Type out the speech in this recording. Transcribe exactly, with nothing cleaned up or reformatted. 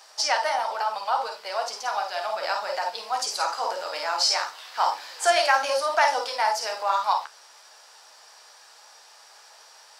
是啊，等下有人问我问题，我真正完全拢袂晓回答，因为我一抓口的都袂晓写，吼。所以工程师拜托紧来找我吼。